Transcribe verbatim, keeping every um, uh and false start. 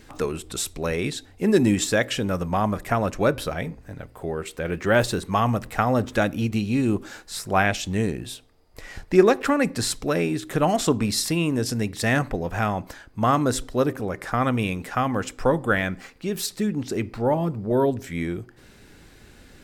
those displays in the news section of the Monmouth College website. And of course, that address is monmouthcollege.edu slash news. The electronic displays could also be seen as an example of how Monmouth's Political Economy and Commerce program gives students a broad worldview